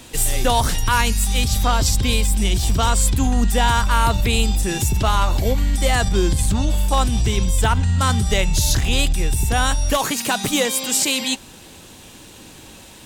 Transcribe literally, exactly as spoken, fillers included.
Doch eins, ich versteh's nicht, was du da erwähntest. Warum der Besuch von dem Sandmann denn schräg ist, hä? Doch ich kapier's, du Schäbi.